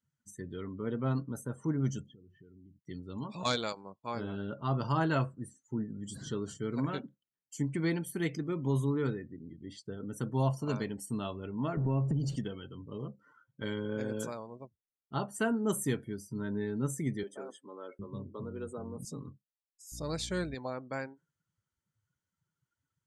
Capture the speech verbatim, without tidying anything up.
hissediyorum. Böyle ben mesela full vücut çalışıyorum gittiğim zaman. Hala mı? Ee, Hala. Abi hala full vücut çalışıyorum ben. Çünkü benim sürekli böyle bozuluyor dediğim gibi işte. Mesela bu hafta da Aynen. benim sınavlarım var. Bu hafta hiç gidemedim falan. Evet, Ee, anladım. Abi sen nasıl yapıyorsun? Hani nasıl gidiyor Ya, çalışmalar falan? Bana biraz anlatsana. sana şöyle diyeyim abi, ben